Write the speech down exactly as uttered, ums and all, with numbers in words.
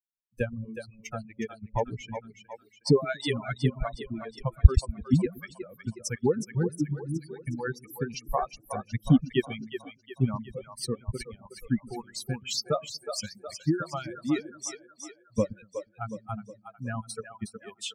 demos and trying to get into publishing. So, uh, you know, I feel probably a tough person to be a video because it's like, where's, where's, the, where's, the, and where's the finished project? I keep giving, giving, you know, I'm sort of putting out three quarters finished stuff, saying, like, here are my ideas, but, but I'm, I'm, I'm now starting to get